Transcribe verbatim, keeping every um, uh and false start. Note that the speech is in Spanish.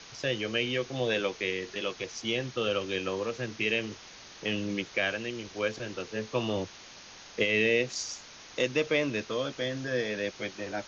no sé, yo me guío como de lo que, de lo que siento, de lo que logro sentir en, en mi carne y mis huesos, entonces como es, es depende, todo depende de, de, pues, de la